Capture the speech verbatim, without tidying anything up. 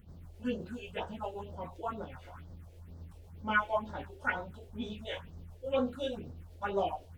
หนึ่งคืออยากให้น้องลดความอ้วนหน่อยค่ะมากองถ่ายทุกครั้งทุกวีคเนี่ยอ้วนขึ้นตลอด